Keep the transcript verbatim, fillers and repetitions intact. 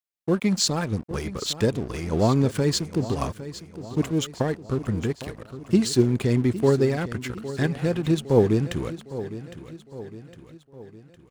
working silently but steadily along the face of the bluff, which was quite perpendicular. He soon came before the aperture, and headed his boat into it.